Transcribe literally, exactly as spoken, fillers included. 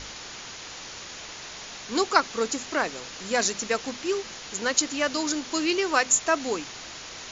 Ну как против правил? Я же тебя купил, значит, я должен повелевать с тобой.